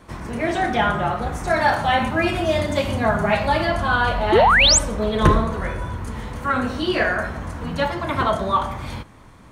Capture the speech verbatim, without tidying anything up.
So here's our down dog. Let's start out by breathing in and taking our right leg up high. Exhale, swing it on through. From here, we definitely want to have a block.